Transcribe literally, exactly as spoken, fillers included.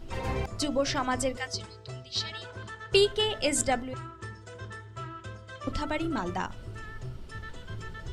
যুব সমাজের কাছে নতুন দিশারি পিকেএসডব্লিউ কোথাবাড়ি মালদা।